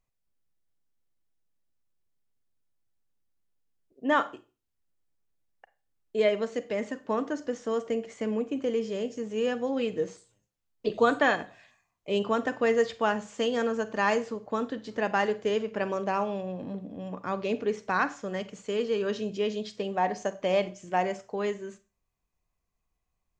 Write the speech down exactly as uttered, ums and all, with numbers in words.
Não, e aí você pensa quantas pessoas têm que ser muito inteligentes e evoluídas. E quanta, enquanto a coisa, tipo, há cem anos atrás, o quanto de trabalho teve para mandar um, um- alguém para o espaço, né, que seja, e hoje em dia a gente tem vários satélites, várias coisas.